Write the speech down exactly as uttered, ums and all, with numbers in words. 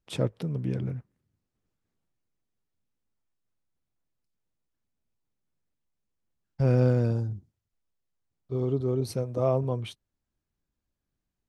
Çarptın mı bir yerlere? He, doğru doğru, sen daha almamıştın.